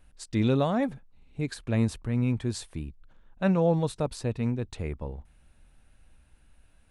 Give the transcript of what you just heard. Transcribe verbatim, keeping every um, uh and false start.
"Still alive?" he explained, springing to his feet and almost upsetting the table.